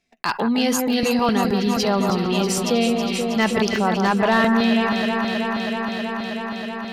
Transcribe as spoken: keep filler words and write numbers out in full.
a umiestnili ho na viditeľnom mieste, napríklad na bráne